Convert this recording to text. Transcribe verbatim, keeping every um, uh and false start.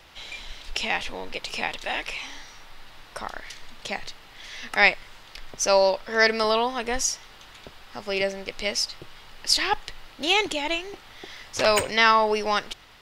Cat, we'll get to cat back. Car. Cat. Alright. So, hurt him a little, I guess. Hopefully he doesn't get pissed. Stop! Nyan-catting! So, now we want